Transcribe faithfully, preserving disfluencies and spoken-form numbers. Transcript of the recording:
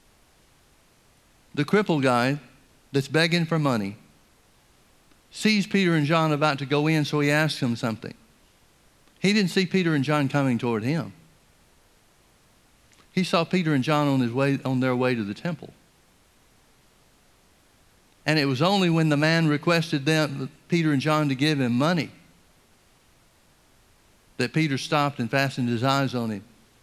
The crippled guy that's begging for money sees Peter and John about to go in, so he asks them something. He didn't see Peter and John coming toward him. He saw Peter and John on his way, on their way to the temple. And it was only when the man requested them, Peter and John, to give him money, that Peter stopped and fastened his eyes on him